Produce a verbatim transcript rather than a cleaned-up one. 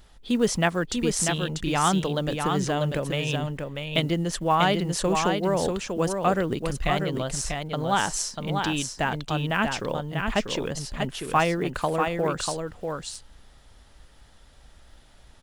He was never to he be was seen never to beyond be seen the limits beyond of his own domain, own domain, and in this wide and, and social wide world, social was utterly was companionless, companionless unless, unless, indeed, that indeed, unnatural, that unnatural impetuous, impetuous, and fiery-colored horse, horse